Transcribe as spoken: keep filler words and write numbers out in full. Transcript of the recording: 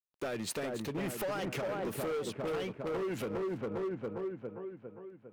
States, thanks to new fire code, the first paint proven.